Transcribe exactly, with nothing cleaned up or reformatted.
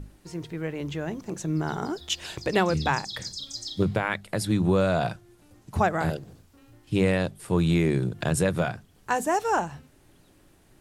We seem to be really enjoying. Thanks so much. But now we're yes. back. We're back as we were. Quite right. Uh, here for you, as ever. As ever.